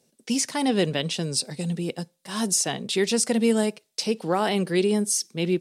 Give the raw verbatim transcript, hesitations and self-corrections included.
these kind of inventions are going to be a godsend. You're just going to be like, take raw ingredients, maybe